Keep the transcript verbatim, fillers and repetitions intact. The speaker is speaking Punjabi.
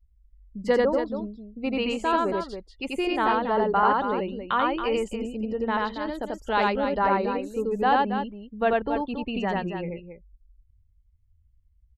ਜਦੋਂ ਕਿ ਵਿਦੇਸ਼ਾਂ ਵਿੱਚ ਕਿਸੇ ਨਾਲ ਗੱਲਬਾਤ ਲਈ I S S international subscriber dialling ਸੁਵਿਧਾ ਦੀ ਵਰਤੋਂ ਕੀਤੀ ਜਾਂਦੀ ਹੈ।